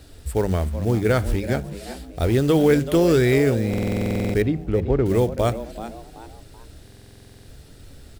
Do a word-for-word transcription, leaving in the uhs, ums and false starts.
forma muy gráfica, habiendo vuelto de un periplo por Europa